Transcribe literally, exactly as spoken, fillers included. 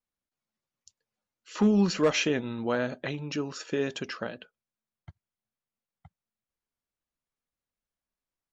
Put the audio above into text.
Fools rush in where angels fear to tread.